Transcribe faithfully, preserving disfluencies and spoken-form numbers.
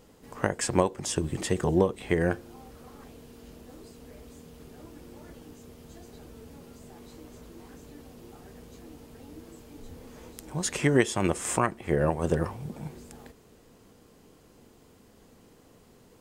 crack some open so we can take a look here. I was curious on the front here whether